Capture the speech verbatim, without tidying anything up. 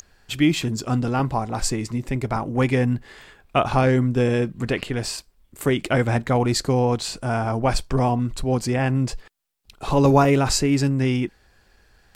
contributions under Lampard last season. You think about Wigan at home, the ridiculous freak overhead goal he scored, uh, West Brom towards the end, Hull away last season, the